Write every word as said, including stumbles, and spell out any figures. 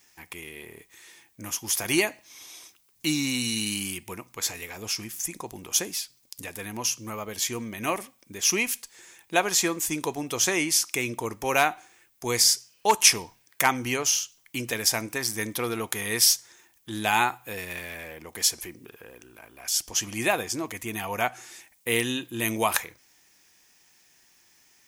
que nos gustaría. Y bueno, pues ha llegado Swift cinco punto seis. Ya tenemos nueva versión menor de Swift, la versión cinco punto seis, que incorpora pues ocho cambios interesantes dentro de lo que es la eh, lo que es en fin la, las posibilidades, ¿no?, que tiene ahora el lenguaje.